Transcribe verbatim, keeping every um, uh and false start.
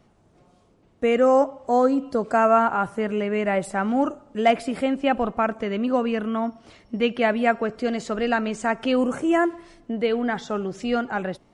Pero hoy tocaba hacerle ver a Esamur la exigencia por parte de mi gobierno de que había cuestiones sobre la mesa que urgían de una solución al respecto.